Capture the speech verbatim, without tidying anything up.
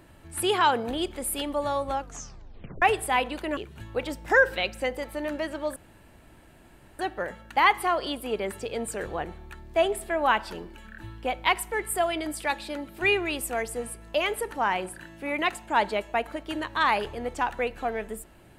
See how neat the seam below looks? Right side you can, which is perfect since it's an invisible zipper. That's how easy it is to insert one. Thanks for watching. Get expert sewing instruction, free resources, and supplies for your next project by clicking the I in the top right corner of this